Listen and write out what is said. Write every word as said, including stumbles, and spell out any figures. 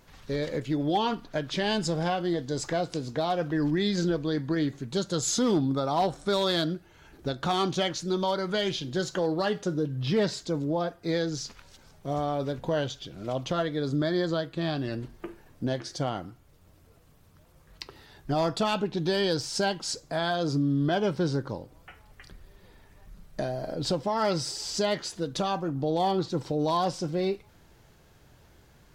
If you want a chance of having it discussed, it's got to be reasonably brief. Just assume that I'll fill in the context and the motivation. Just go right to the gist of what is uh, the question. And I'll try to get as many as I can in next time. Now, our topic today is sex as metaphysical. Uh, so far as sex, the topic belongs to philosophy.